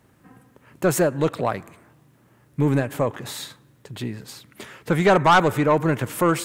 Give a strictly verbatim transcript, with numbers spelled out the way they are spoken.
What does that look like? Moving that focus to Jesus. So if you got a Bible, if you'd open it to First